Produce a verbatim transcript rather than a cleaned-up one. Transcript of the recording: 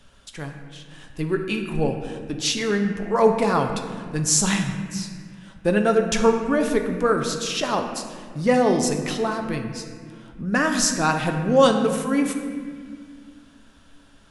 Stretch. They were equal. The cheering broke out, then silence. Then another terrific burst, shouts, yells, and clappings. Mascot had won the free